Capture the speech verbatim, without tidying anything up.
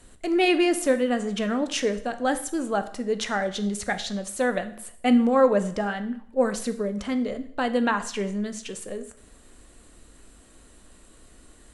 It may be asserted as a general truth that less was left to the charge and discretion of servants, and more was done, or superintended, by the masters and mistresses.